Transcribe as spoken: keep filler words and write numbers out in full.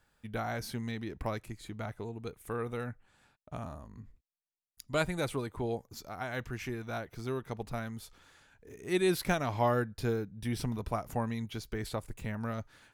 you die, I assume maybe it probably kicks you back a little bit further. Um, but I think that's really cool. I, I appreciated that because there were a couple times. It is kind of hard to do some of the platforming just based off the camera.